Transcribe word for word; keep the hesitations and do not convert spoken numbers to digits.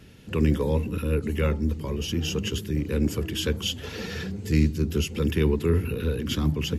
Donegal uh, regarding the policies such as the N fifty-six. The, the, there's plenty of other uh, examples.